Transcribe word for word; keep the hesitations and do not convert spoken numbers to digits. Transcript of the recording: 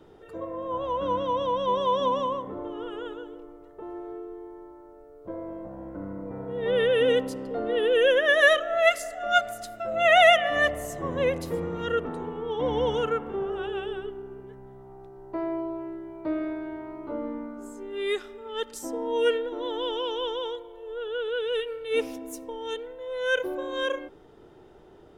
Nichts von mir